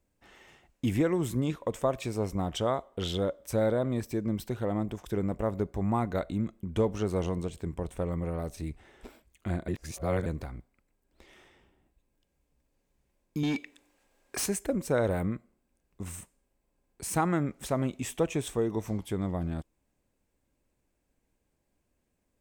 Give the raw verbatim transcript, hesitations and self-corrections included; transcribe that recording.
I wielu z nich otwarcie zaznacza, że C R M jest jednym z tych elementów, który naprawdę pomaga im dobrze zarządzać tym portfelem relacji z klientami. I system C R M w, samym, w samej istocie swojego funkcjonowania